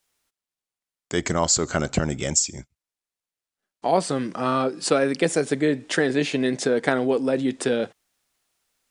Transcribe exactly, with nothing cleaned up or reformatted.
they can also kind of turn against you. Awesome. Uh, so I guess that's a good transition into kind of what led you to